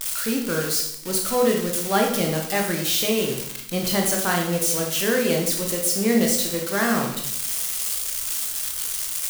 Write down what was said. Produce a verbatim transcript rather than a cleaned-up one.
Creepers was coated with lichen of every shade, intensifying its luxuriance with its nearness to the ground.